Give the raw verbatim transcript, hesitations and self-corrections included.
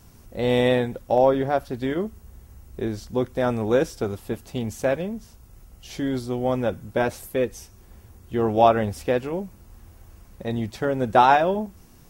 and all you have to do is look down the list of the fifteen settings, choose the one that best fits your watering schedule, and you turn the dial